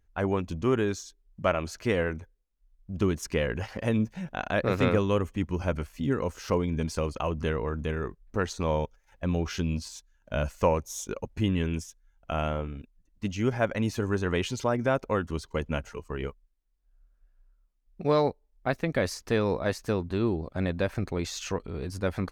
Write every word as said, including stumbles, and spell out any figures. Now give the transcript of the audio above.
I want to do this, but I'm scared. Do it scared. And I, mm-hmm. I think a lot of people have a fear of showing themselves out there, or their personal emotions, uh, thoughts, opinions. Um, did you have any sort of reservations like that, or it was quite natural for you? Well, I think I still I still do, and it definitely str- it's definitely